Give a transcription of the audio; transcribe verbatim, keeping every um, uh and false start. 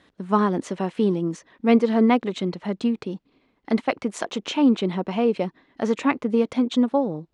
The violence of her feelings rendered her negligent of her duty, and effected such a change in her behaviour as attracted the attention of all.